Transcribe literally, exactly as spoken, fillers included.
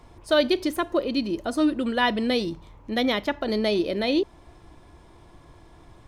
so jetti sappo e ɗiɗi a sowi ɗum laabi nayyi daña capanɗe nayyi e nayyi